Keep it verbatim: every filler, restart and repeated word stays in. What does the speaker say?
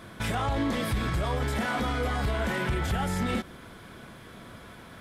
Come if you don't have a lover and you just need